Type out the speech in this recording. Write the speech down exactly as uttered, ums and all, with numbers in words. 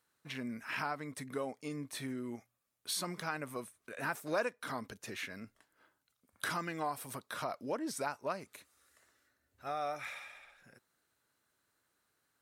imagine having to go into some kind of a, an athletic competition coming off of a cut. What is that like? Uh,